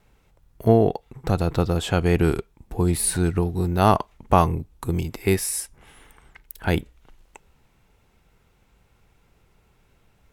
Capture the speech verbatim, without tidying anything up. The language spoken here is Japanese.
をただただ喋るボイスログな番組です。はい。